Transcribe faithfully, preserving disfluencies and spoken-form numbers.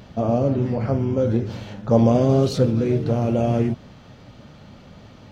آل محمد كما صليت على